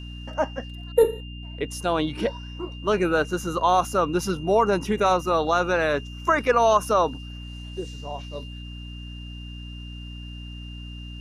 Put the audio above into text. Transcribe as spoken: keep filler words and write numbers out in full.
It's snowing. You can't look at this. This is awesome. This is more than two thousand eleven, and it's freaking awesome. This is awesome.